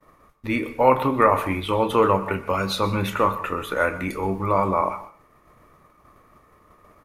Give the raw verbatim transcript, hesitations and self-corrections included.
The orthography is also adopted by some instructors at the Oglala.